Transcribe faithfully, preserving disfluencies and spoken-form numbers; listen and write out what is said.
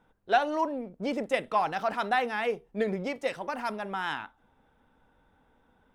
แล้วรุ่นยี่สิบเจ็ดก่อนนะเขาทำได้ไงหนึ่งถึงยี่สิบเจ็ดเขาก็ทำกันมา